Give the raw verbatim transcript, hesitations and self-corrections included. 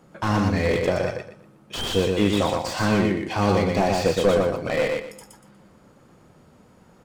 阿美的是一种参与飘零代谢作用的酶。